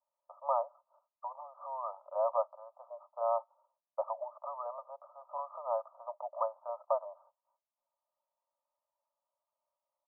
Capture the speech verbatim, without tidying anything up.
Mas tudo isso leva a crer que a gente está tá com alguns problemas e precisa solucionar, precisa um pouco mais de transparência.